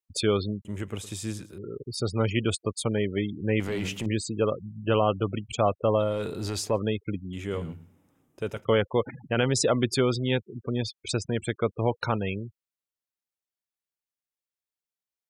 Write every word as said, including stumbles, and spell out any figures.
ambiciozní tím, že prostě si se snaží dostat co nejvej, nejvejš, tím, že si dělá, dělá dobrý přátelé ze slavných lidí, že jo. Hmm. To je takové jako, já nevím, jestli ambiciozní je úplně přesný překlad toho cunning.